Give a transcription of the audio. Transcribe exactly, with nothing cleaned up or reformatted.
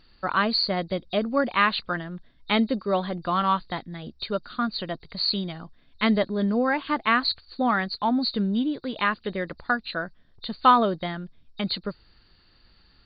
for I said that Edward Ashburnham and the girl had gone off that night to a concert at the casino, and that Lenora had asked Florence almost immediately after their departure to follow them and to perform